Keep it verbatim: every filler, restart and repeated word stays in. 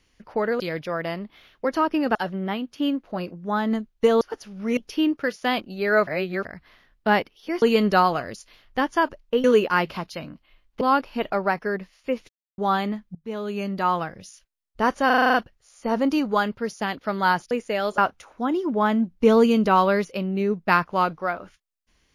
quarterly year, Jordan, we're talking about of nineteen point one billion. That's eighteen percent year over year. But here's a billion dollars. That's up really eye-catching. The blog hit a record fifty-one billion dollars. That's up seventy-one percent from last year's sales, about twenty-one billion dollars in new backlog growth.